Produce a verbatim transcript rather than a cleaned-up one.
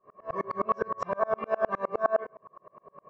There was a time that I got